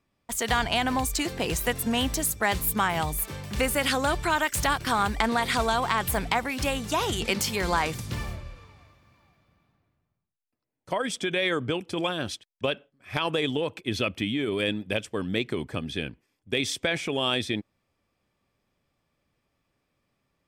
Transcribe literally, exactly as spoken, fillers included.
Tested on animals toothpaste that's made to spread smiles. Visit hello products dot com and let Hello add some everyday yay into your life. Cars today are built to last, but how they look is up to you, and that's where Maaco comes in. They specialize in